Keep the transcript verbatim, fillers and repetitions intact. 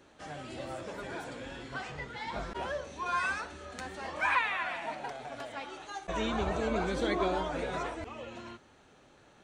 第一名，第一名的帅哥。